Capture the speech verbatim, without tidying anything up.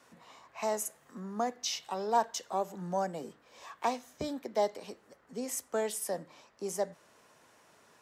has much, a lot of money. I think that this person is a